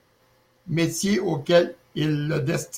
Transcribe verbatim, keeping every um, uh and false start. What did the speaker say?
Métier auquel il le destine.